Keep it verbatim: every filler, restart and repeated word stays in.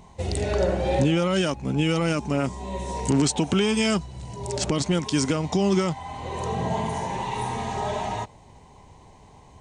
Невероятно, невероятное выступление спортсменки из Гонконга.